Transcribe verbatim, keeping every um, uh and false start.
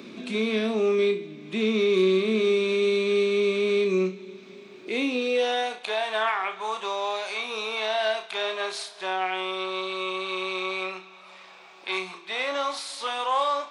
يوم الدين إياك نعبد وإياك نستعين اهدنا الصراط